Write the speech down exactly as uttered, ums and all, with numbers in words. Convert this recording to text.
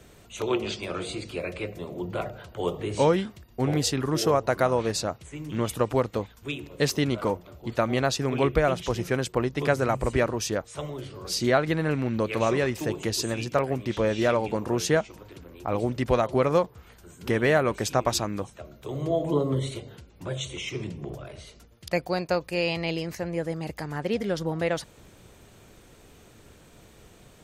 Hoy, un misil ruso ha atacado Odessa, nuestro puerto. Es cínico y también ha sido un golpe a las posiciones políticas de la propia Rusia. Si alguien en el mundo todavía dice que se necesita algún tipo de diálogo con Rusia, algún tipo de acuerdo, que vea lo que está pasando. Te cuento que en el incendio de Mercamadrid los bomberos